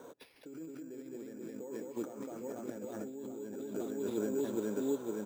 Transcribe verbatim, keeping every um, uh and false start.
Students living within the within the